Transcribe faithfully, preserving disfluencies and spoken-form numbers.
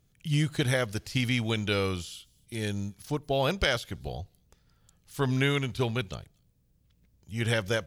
you could have the T V windows in football and basketball from noon until midnight. You'd have that